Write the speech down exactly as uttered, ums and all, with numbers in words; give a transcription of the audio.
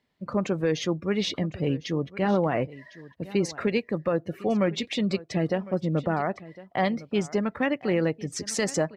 and controversial British M P George Galloway, a fierce critic of both the former Egyptian dictator Hosni Mubarak and his democratically elected successor